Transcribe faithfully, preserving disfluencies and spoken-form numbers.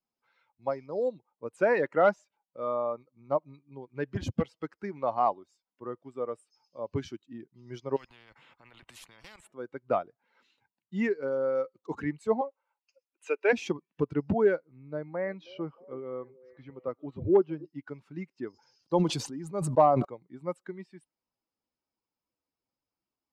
майном, оце якраз на, ну, найбільш перспективна галузь, про яку зараз пишуть і міжнародні аналітичні агентства і так далі. І, е, окрім цього, це те, що потребує найменших, е, скажімо так, узгоджень і конфліктів, в тому числі і з Нацбанком, і з Нацкомісією